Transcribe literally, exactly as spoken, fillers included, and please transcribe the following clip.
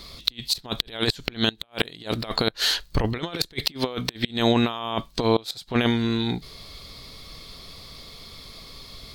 citiți materiale suplimentare, iar dacă problema respectivă devine una, să spunem,